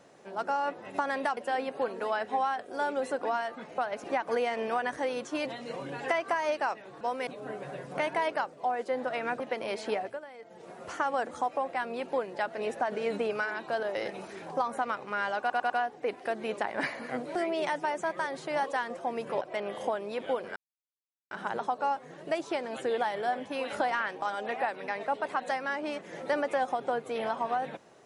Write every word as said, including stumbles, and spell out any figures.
แล้วก็ตอนนั้นดับไปเจอญี่ปุ่นด้วยเพราะว่าเริ่มรู้สึกว่าอยากเรียนวรรณคดีที่ใกล้ๆกับโมเมนต์ใกล้ๆกับ origin ตัวเองมากที่เป็นเอเชียก็เลย Harvard เขาโปรแกรมญี่ปุ่น Japanese Studies ดีมากก็เลยลองสมัครมาแล้วก็ก็ติดก็ดีใจมากคือมี advisor ตันชื่ออาจารย์โทมิโกะเป็นคนญี่ปุ่นค่ะแล้วเขาก็ได้เขียนหนังสือหลายเล่มที่เคยอ่านตอน undergrad เหมือนกันก็ประทับใจมากที่ได้มาเจอเขาตัวจริงแล้วเขาก็